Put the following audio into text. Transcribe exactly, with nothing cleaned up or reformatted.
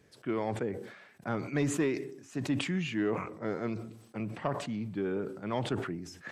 ce qu'on fait. Euh, mais c'est, c'était toujours une, une partie d'une entreprise.